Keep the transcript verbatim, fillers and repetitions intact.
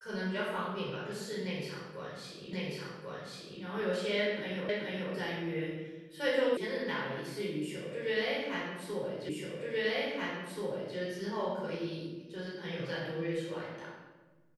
可能比较方便吧，就室内场的关系内场的关系。然后有些朋友跟朋友在约，所以就前阵子打了一次羽球，就觉得诶还不错诶，羽球就觉得诶还不错诶，觉得之后可以就是朋友再多约出来打。